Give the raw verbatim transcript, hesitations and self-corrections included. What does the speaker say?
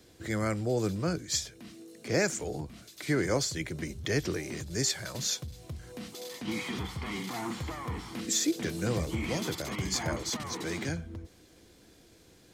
Looking around more than most. Careful, curiosity can be deadly in this house. You should have stayed downstairs. You seem to know a lot about this house, Miss Baker.